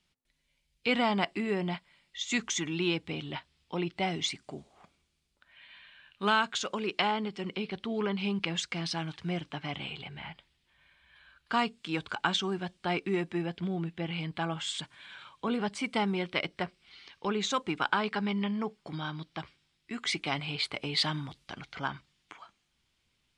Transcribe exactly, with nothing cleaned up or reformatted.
Eräänä yönä syksyn liepeillä oli täysikuu. Laakso oli äänetön eikä tuulen henkäyskään saanut merta väreilemään. Kaikki, jotka asuivat tai yöpyivät muumiperheen talossa, olivat sitä mieltä, että oli sopiva aika mennä nukkumaan, mutta yksikään heistä ei sammuttanut lamppua.